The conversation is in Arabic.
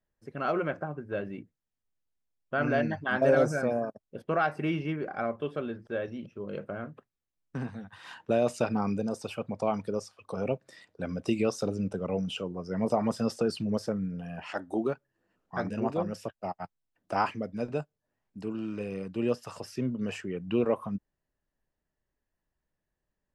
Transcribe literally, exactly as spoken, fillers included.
بس كانوا قبل ما يفتحوا في الزقازيق. فاهم؟ لان امم احنا لا عندنا يس. مثلا السرعه ثري جي على ما توصل للزقازيق شويه. فاهم؟ لا يس، احنا عندنا يس شويه مطاعم كده يس في القاهره، لما تيجي يس لازم تجربهم ان شاء الله. زي مطعم مثلا يس اسمه مثلا حجوجه، وعندنا مطعم حجوجه. يس بتاع بتاع احمد ندى. دول دول يس خاصين بالمشويات، دول رقم